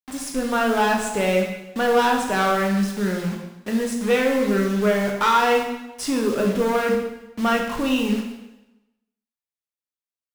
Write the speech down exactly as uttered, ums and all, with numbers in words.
to spend my last day, my last hour in this room, in this very room where I, too, adored my queen.